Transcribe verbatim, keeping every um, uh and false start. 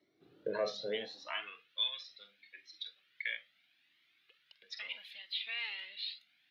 Dann hast du wenigstens einmal raus und dann gewinnst du. Okay. Let's go. Das ist ja Trash.